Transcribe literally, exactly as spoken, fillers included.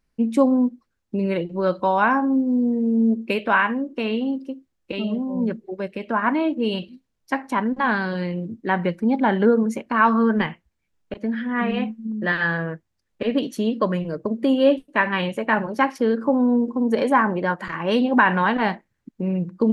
tiếng Trung mình lại vừa có ừm, kế toán, cái cái cái nghiệp vụ về kế toán ấy, thì chắc chắn là làm việc thứ nhất là lương sẽ cao hơn này, cái thứ Ừ. hai ấy là cái vị trí của mình ở công ty ấy càng ngày sẽ càng vững chắc chứ không không dễ dàng bị đào thải ấy. Như các bà nói là ừ, công